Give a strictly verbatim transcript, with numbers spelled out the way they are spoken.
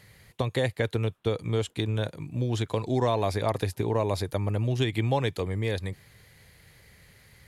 On kehkeytynyt myöskin muusikon urallasi, artistin urallasi tämmöinen musiikin monitoimimies, niin